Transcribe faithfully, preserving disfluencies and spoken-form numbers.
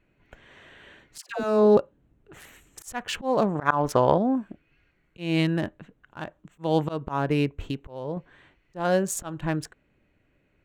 So, f- sexual arousal in uh, vulva bodied people does sometimes